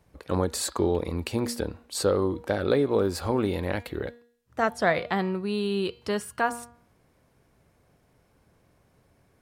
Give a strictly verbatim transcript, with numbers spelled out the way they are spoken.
and went to school in Kingston. So that label is wholly inaccurate. That's right. And we discussed